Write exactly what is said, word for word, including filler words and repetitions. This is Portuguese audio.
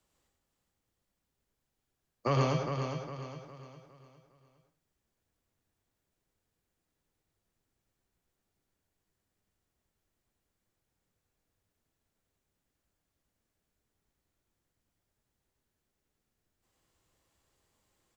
Aham, aham, aham.